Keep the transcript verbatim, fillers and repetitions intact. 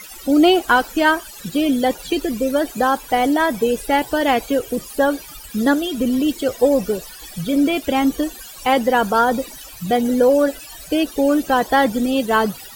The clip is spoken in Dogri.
उ'नें आखेआ जे लच्छित दिवस दा पैह्‌ला देसै भरै च उत्सव नमीं दिल्ली च होग, जिंदे परैंत्त हैदराबाद, बैंगलोर ते कोलकाता जनेह् राज्य